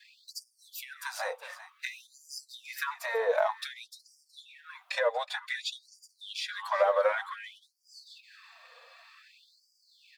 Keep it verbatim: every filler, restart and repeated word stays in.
Fiente sei, tante autorità che ho avuto il piacere di conoscere e collaborare con loro.